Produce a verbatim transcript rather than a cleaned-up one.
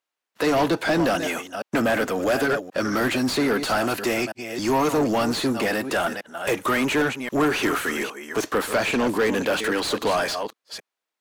They all depend on you. No matter the weather, emergency, or time of day, you're the ones who get it done. At Grainger, we're here for you with professional-grade industrial supplies.